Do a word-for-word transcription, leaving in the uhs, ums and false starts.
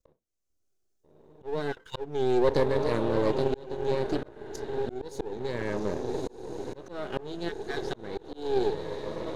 เพราะว่าเขามีวัฒนธรรมอะไรตั้งเยอะตั้งแยะที่ดูแล้วสวยงามอะแล้วก็เอาง่ายๆนะสมัยที่